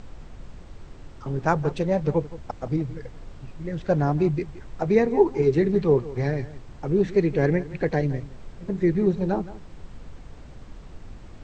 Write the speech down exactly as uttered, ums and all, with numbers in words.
अमिताभ बच्चन यार देखो, अभी इसलिए उसका नाम भी, अभी यार वो एजेड भी तो हो गया है, अभी उसके रिटायरमेंट का टाइम है, लेकिन फिर भी उसने ना